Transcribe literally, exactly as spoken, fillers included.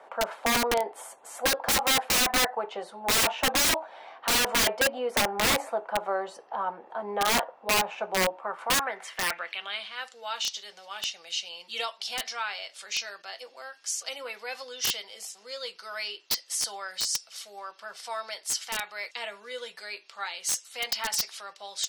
Performance slipcover fabric, which is washable. However, I did use on my slipcovers um, a not washable performance fabric, and I have washed it in the washing machine. You don't can't dry it for sure, but it works. Anyway, Revolution is a really great source for performance fabric at a really great price. Fantastic for upholstery.